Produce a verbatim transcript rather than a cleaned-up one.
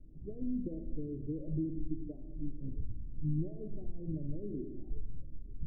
train doctors the ability to practice in mobile America.